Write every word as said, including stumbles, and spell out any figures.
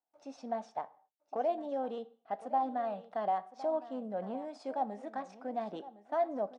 置しました。これにより発売前から商品の入手が難しくなり、ファンの期